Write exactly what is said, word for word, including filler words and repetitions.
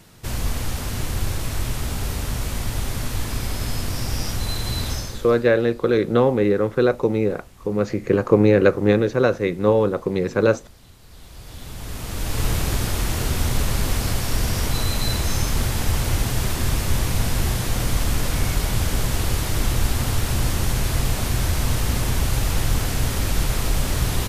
Eso allá en el colegio. No, me dieron fue la comida. ¿Cómo así que la comida? La comida no es a las seis. No, la comida es a las...